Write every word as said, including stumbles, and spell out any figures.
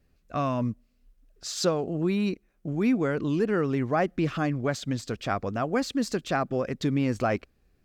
Um, so we we were literally right behind Westminster Chapel. Now, Westminster Chapel, it, to me, is like